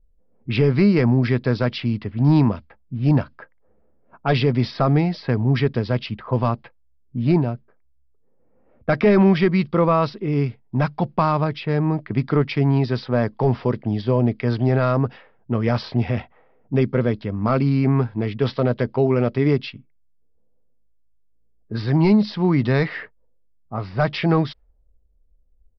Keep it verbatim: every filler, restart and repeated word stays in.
že vy je můžete začít vnímat jinak a že vy sami se můžete začít chovat jinak. Také může být pro vás i nakopávačem k vykročení ze své komfortní zóny ke změnám, no jasně, nejprve těm malým, než dostanete koule na ty větší. Změň svůj dech a začnou